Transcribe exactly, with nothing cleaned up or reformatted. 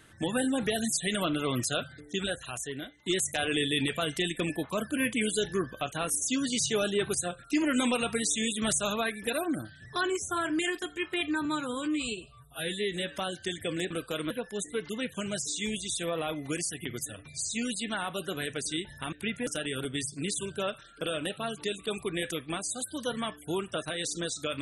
मोबाइलमा ब्यालेन्स छैन भनेर हुन्छ तिमीलाई थाहा छैन यस कार्यालयले नेपाल टेलिकमको कर्पोरेट युजर ग्रुप अर्थात सीयूजी सेवा लिएको छ तिम्रो नम्बरलाई पनि सीयूजीमा सहभागी गराउन अनि सर मेरो त प्रिपेड नम्बर हो नि अहिले नेपाल टेलिकमले कर्मचारी पोस्टपेड दुवै फोनमा सीयूजी सेवा लागू गरिसकेको छ सीयूजीमा आबद्ध भएपछि हाम प्रिपेडचारीहरू बीच निशुल्क र नेपाल टेलिकमको नेटवर्कमा सस्तो दरमा फोन तथा एसएमएस गर्न